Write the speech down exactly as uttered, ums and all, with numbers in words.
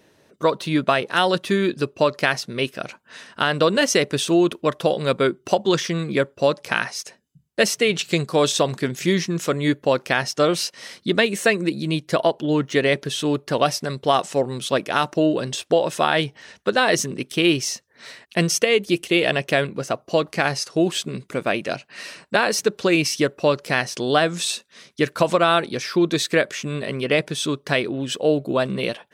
brought to you by Alitu, the podcast maker. And on this episode, we're talking about publishing your podcast. This stage can cause some confusion for new podcasters. You might think that you need to upload your episode to listening platforms like Apple and Spotify, but that isn't the case. Instead, you create an account with a podcast hosting provider. That's the place your podcast lives. Your cover art, your show description, and your episode titles all go in there.